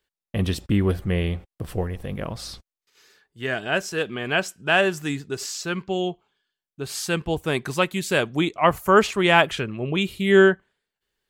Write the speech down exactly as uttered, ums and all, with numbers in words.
and just be with me before anything else. Yeah, that's it, man. That's that is the the simple the simple thing. Because like you said, we our first reaction when we hear